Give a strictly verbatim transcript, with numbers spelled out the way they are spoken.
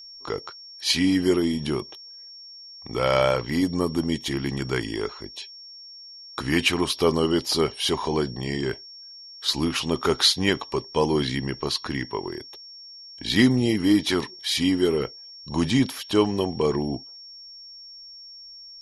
как, севера идет. Да, видно, до метели не доехать. К вечеру становится все холоднее. Слышно, как снег под полозьями поскрипывает. Зимний ветер севера гудит в темном бару.